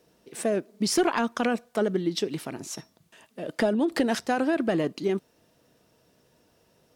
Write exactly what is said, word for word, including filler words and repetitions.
فبسرعة قررت طلب اللجوء لفرنسا. كان ممكن أختار غير بلد، لأن